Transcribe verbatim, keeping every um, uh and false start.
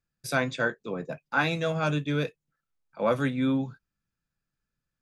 sign chart the way that I know how to do it. However you